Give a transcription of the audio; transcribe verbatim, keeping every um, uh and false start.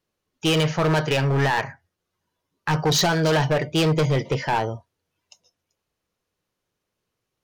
Tiene forma triangular, acusando las vertientes del tejado.